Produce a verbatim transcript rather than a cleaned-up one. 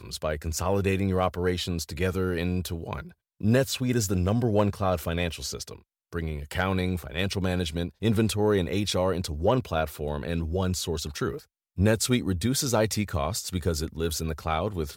by consolidating your operations together into one. NetSuite is the number one cloud financial system, bringing accounting, financial management, inventory, and H R into one platform and one source of truth. NetSuite reduces I T costs because it lives in the cloud with